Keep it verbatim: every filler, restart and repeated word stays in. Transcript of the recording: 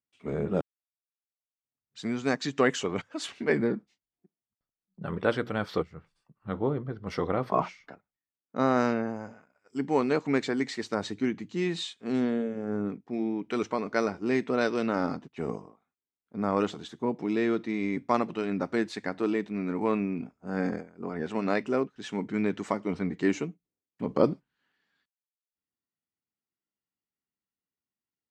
Ε, συνήθως δεν αξίζει το έξοδο. Ας πούμε, είναι... Να μιλάς για τον εαυτό σου. Εγώ είμαι δημοσιογράφος. Α, α, λοιπόν, έχουμε εξελίξει και στα security keys ε, που τέλος πάντων καλά. Λέει τώρα εδώ ένα τέτοιο ένα ωραίο στατιστικό που λέει ότι πάνω από το ενενήντα πέντε τοις εκατό λέει, των ενεργών ε, λογαριασμών iCloud χρησιμοποιούν two-factor authentication. Not bad.